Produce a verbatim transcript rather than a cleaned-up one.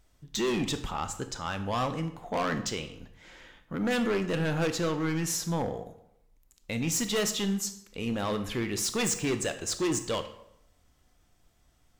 do to pass the time while in quarantine, remembering that her hotel room is small. Any suggestions? Email them through to squizkids at the squiz dot com.